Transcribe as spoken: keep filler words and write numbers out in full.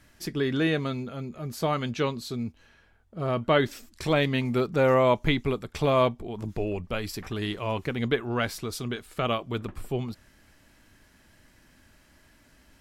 Basically, Liam and, and, and Simon Johnson uh, both claiming that there are people at the club, or the board basically, are getting a bit restless and a bit fed up with the performance.